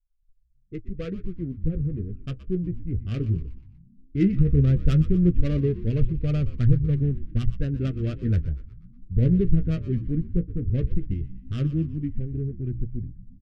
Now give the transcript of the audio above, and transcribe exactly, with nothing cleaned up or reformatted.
একটি বাড়ি থেকে উদ্ধার হলো সাতচল্লিশটি হাড়গোড়। এই ঘটনায় চাঞ্চল্য ছড়ালো পলাশীপাড়া সাহেবনগর বাসস্ট্যান্ড লাগোয়া এলাকায়। বন্ধ থাকা ওই পরিত্যক্ত ঘর থেকে হাড়গোড়গুলি সংগ্রহ করেছে পুলিশ।